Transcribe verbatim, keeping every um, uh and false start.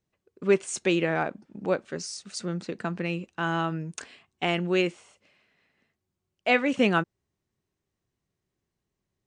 with Speedo, I work for a swimsuit company, um, and with everything I'm